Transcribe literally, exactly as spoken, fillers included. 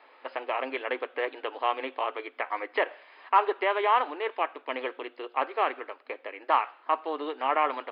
சங்க அரங்கில் நடைபெற்ற இந்த முகாமினை பார்வையிட்ட அமைச்சர் அங்கு தேவையான முன்னேற்பாட்டு பணிகள் குறித்து அதிகாரிகளிடம் கேட்டறிந்தார். அப்போது நாடாளுமன்ற